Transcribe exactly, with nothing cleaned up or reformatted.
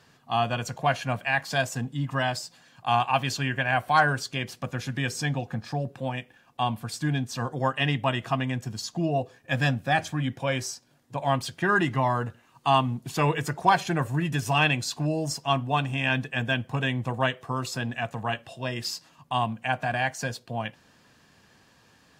uh, that it's a question of access and egress. Uh, obviously, you're going to have fire escapes, but there should be a single control point um, for students or, or anybody coming into the school, and then that's where you place the armed security guard. Um, so it's a question of redesigning schools on one hand and then putting the right person at the right place um, at that access point.